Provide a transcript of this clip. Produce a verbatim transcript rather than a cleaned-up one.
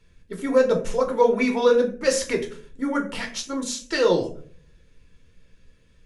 If you had the pluck of a weevil in a biscuit, you would catch them still.